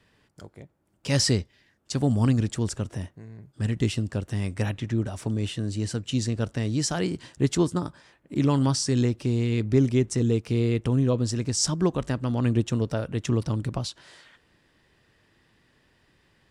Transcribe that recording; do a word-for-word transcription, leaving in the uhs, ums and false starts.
okay. कैसे? जब वो मॉर्निंग रिचुअल्स करते हैं, मेडिटेशन hmm. करते हैं, ग्रैटिट्यूड, अफर्मेशंस, ये सब चीज़ें करते हैं. ये सारी रिचुअल्स ना इलॉन मस्क से लेके बिल गेट्स से लेके टोनी रॉबिन्स से लेके सब लोग करते हैं. अपना मॉर्निंग रिचुअल होता है रिचुअल होता है उनके पास.